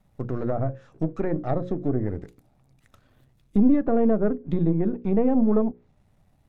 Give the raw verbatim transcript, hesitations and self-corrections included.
பட்டுள்ளதாக உக்ரைன் அரசு கூறுகிறது. இந்திய தலைநகர் டில்லியில் இணையம் மூலம்